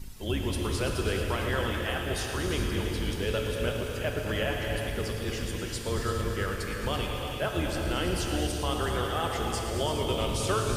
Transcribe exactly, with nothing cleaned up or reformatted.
The league was presented a primarily Apple streaming deal Tuesday that was met with tepid reactions because of issues with exposure and guaranteed money. That leaves nine schools pondering their options, along with an uncertain